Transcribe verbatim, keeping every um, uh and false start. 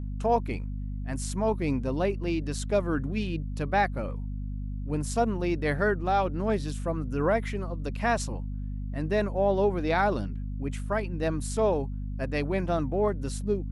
talking, and smoking the lately discovered weed tobacco, when suddenly they heard loud noises from the direction of the castle, and then all over the island, which frightened them so that they went on board the sloop